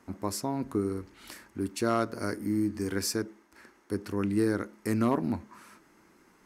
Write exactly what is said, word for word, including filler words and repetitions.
En passant que le Tchad a eu des recettes pétrolières énormes,